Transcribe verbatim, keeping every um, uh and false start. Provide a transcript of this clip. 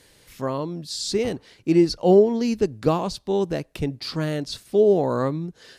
from sin. It is only the gospel that can transform